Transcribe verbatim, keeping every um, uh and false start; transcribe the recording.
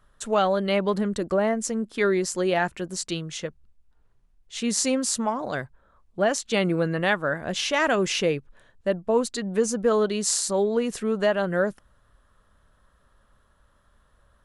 swell enabled him to glance in curiously after the steamship. She seemed smaller, less genuine than ever, a shadow shape that boasted visibility solely through that unearthly